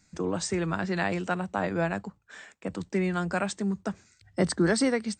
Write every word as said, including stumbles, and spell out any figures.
tulla silmään sinä iltana tai yönä, kun ketutti niin ankarasti, mutta et kyllä siitäkin